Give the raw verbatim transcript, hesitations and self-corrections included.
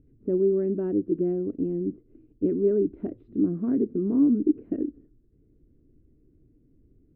So we were invited to go, and it really touched my heart as a mom because